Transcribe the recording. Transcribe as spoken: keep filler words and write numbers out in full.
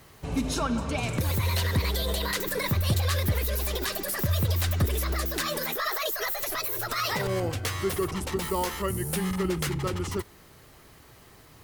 Oh, Digga, ich bin da, keine King-Pellets in deine Shit.